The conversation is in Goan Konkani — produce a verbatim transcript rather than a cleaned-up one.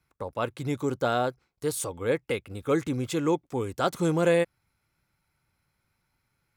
लॅपटॉपार कितें करतात तें सगळे टॅक्निकल टिमीचे लोक पळयतात खंय मरे.